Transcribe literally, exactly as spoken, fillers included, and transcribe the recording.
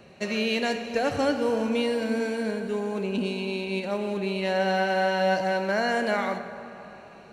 الذين اتخذوا من دونه أولياء ما نعبد